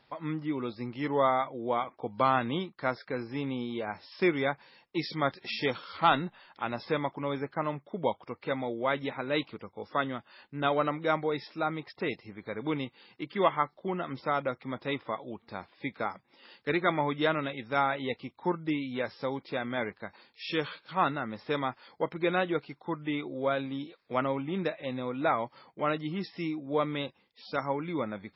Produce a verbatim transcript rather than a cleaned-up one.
Mji uliozingirwa wa Kobani kaskazini ya Syria, Ismat Sheikh Khan anasema kuna uwezekano mkubwa kutokea mauaji halaiki utakaofanywa na wanamgambo wa Islamic State hivi karibuni ikiwa hakuna msaada wa kimataifa utafika. Katika mahojiano na idhaa ya Kikurdi ya Sauti ya Amerika, Sheikh Khan amesema wapiganaji wa Kikurdi wali wanaolinda eneo lao wanajihisi wamesahauliwa na